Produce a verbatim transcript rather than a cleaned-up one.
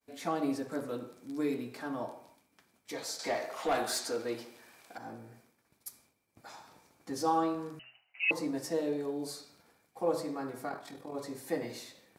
Chinese equivalent really cannot just get close to the um, design, quality materials, quality manufacture, quality finish